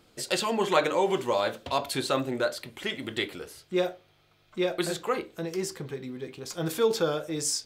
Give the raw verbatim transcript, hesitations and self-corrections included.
It's, it's almost like an overdrive up to something that's completely ridiculous. Yeah, yeah. Which is great. And it is completely ridiculous. And the filter is